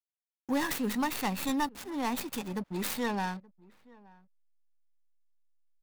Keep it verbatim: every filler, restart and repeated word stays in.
我要是有什么闪失，那自然是姐姐的不是了。